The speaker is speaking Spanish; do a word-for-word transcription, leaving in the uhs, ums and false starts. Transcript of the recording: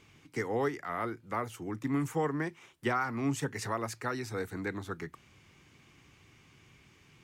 que hoy, al dar su último informe, ya anuncia que se va a las calles a defender no sé qué.